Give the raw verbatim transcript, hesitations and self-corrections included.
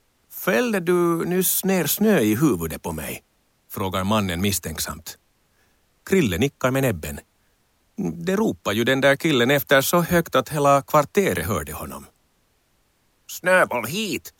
Fällde du nyss ner snö i huvudet på mig? Frågar mannen misstänksamt. Krille nickar med näbben. Det ropar ju den där killen efter så högt att hela kvarteret hörde honom. Snöboll hit!